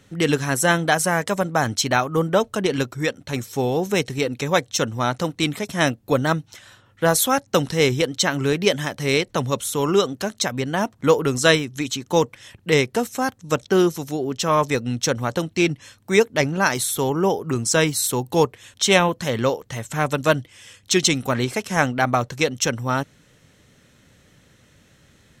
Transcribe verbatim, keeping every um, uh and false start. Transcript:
Điện lực Hà Giang đã ra các văn bản chỉ đạo đôn đốc các điện lực huyện, thành phố về thực hiện kế hoạch chuẩn hóa thông tin khách hàng của năm, rà soát tổng thể hiện trạng lưới điện hạ thế, tổng hợp số lượng các trạm biến áp, lộ đường dây, vị trí cột để cấp phát vật tư phục vụ cho việc chuẩn hóa thông tin, quy ước đánh lại số lộ đường dây, số cột, treo thẻ lộ, thẻ pha vân vân. Chương trình quản lý khách hàng đảm bảo thực hiện chuẩn hóa